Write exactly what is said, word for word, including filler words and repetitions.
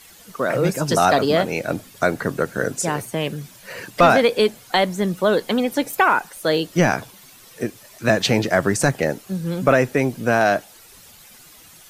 gross I make a to lot study of money it. On, on cryptocurrency. Yeah, same. But it, it ebbs and flows. I mean, it's like stocks. Like yeah, it, that change every second. Mm-hmm. But I think that